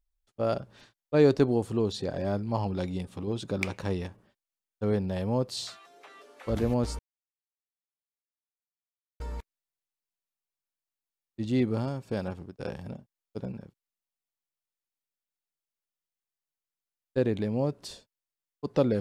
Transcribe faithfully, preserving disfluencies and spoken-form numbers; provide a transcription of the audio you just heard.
ف ريو تبغوا فلوس يا عيال، ما هم لاقيين فلوس، قال لك هيا سوي لنا ايموتس، والريموتس تجيبها فينها في البداية هنا، تشتري الايموت وتطلع